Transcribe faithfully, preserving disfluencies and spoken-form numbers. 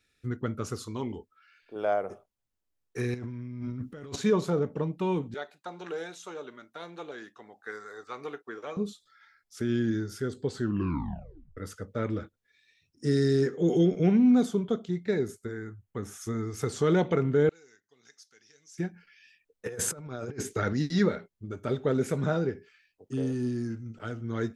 de cuentas es un hongo. Claro. Eh, pero sí, o sea, de pronto ya quitándole eso y alimentándola y como que dándole cuidados, sí, sí es posible rescatarla. Y un, un asunto aquí que este, pues eh, se suele aprender con la experiencia, esa madre está viva, de tal cual esa madre. Okay. Y no hay